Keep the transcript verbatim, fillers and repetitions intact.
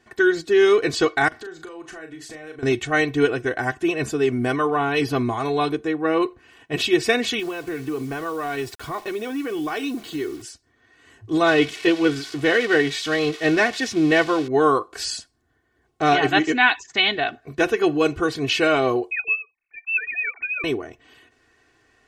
actors do, and so actors go try to do stand-up, and they try and do it like they're acting, and so they memorize a monologue that they wrote, and she essentially went there to do a memorized comp- I mean, there was even lighting cues. Like, it was very, very strange, and that just never works. Uh, yeah, that's you, not stand-up. That's like a one-person show. Anyway,